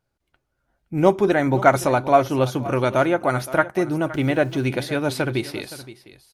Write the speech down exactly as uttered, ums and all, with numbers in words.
No podrà invocar-se la clàusula subrogatòria quan es tracte d'una primera adjudicació de servicis.